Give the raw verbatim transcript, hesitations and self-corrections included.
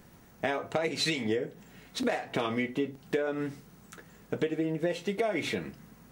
outpacing you, it's about time you did um, a bit of an investigation.